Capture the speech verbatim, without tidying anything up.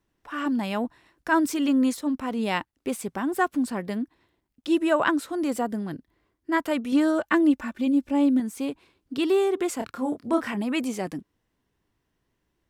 फाहामनायाव काउन्सेलिंनि समफारिआ बेसेबां जाफुंसारदों, गिबियाव आं सन्देह जादोंमोन, नाथाय बेयो आंनि फाफ्लिनिफ्राय मोनसे गिलिर बेसादखौ बोखारनाय बायदि जादों।